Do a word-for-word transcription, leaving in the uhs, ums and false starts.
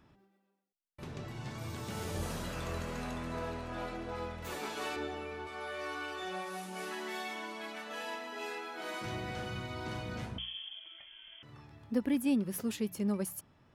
Добрый день, вы слушаете новости